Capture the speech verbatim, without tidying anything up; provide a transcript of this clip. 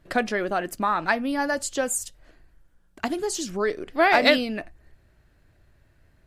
country without its mom. I mean, that's just, I think that's just rude. Right. I and- mean...